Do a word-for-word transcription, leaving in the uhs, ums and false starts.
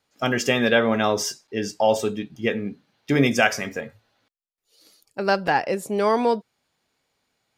understanding that everyone else is also do, getting doing the exact same thing. I love that. It's normal